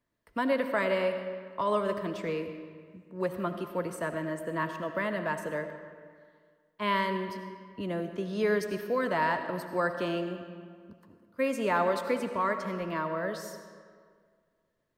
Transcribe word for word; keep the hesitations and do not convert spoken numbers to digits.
Monday to Friday, all over the country, with Monkey forty-seven as the national brand ambassador. And, you know, the years before that, I was working crazy hours, crazy bartending hours,